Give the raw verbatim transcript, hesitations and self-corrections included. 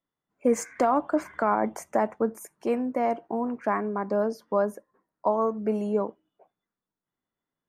His stock of cards that would skin their own grandmothers was all billy-o.